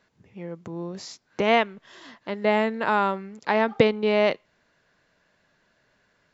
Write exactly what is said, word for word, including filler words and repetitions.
Mee-Rebus, damn, and then um Ayam Penyet,